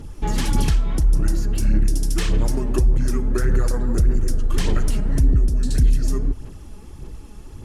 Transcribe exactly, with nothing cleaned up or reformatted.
Let's get it. I'ma go get a bag, gotta make it. I keep